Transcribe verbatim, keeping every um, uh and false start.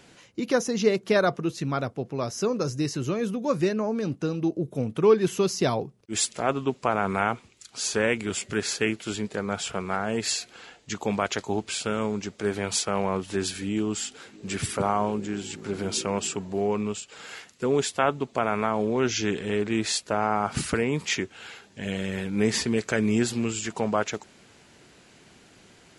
e que a C G E quer aproximar a população das decisões do governo, aumentando o controle social. O Estado do Paraná segue os preceitos internacionais de combate à corrupção, de prevenção aos desvios, de fraudes, de prevenção aos subornos. Então, o Estado do Paraná hoje ele está à frente é, nesse mecanismos de combate à corrupção.